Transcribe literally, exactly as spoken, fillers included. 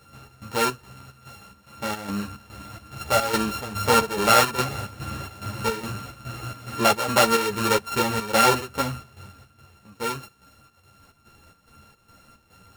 both um, traen sensor del aire, ¿okay? La bomba de dirección hidráulica, ¿okay?